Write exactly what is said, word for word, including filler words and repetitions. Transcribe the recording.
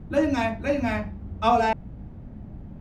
แล้วยังไงแล้วยังไงเอาอะไร